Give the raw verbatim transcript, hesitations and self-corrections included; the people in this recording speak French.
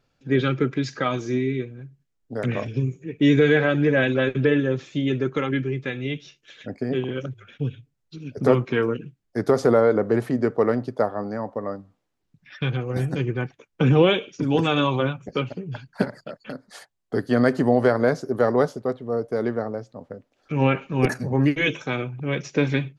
Des gens un peu plus casés. euh. D'accord. Ils avaient ramené la, la belle fille de Colombie-Britannique. Et, OK. euh, Et toi, donc, euh, ouais. et toi, c'est la, la belle-fille de Pologne qui t'a ramené en Pologne. Ouais, exact. Ouais, c'est le monde à l'envers, tout à fait. Donc, il y en a qui vont vers l'est, vers l'ouest, et toi, tu vas t'es allé vers l'est, en fait. Ouais, ouais. Vaut mieux être. euh, Ouais, tout à fait.